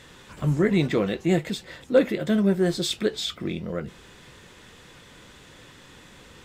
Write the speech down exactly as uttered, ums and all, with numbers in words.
I'm really enjoying it. Yeah, because locally, I don't know whether there's a split screen or anything.